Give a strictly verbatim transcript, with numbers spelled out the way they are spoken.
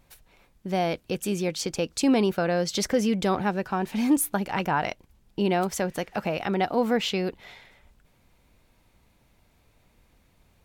that it's easier to take too many photos just because you don't have the confidence. Like, I got it, you know? So it's like, okay, I'm going to overshoot.